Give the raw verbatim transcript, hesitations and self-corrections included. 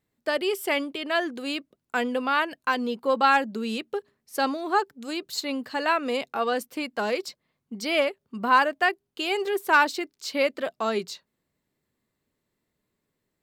तरी सेन्टिनल द्वीप अंडमान आ निकोबार द्वीप समूहक द्वीप शृंखलामे अवस्थित अछि जे भारतक केन्द्र शासित क्षेत्र अछि।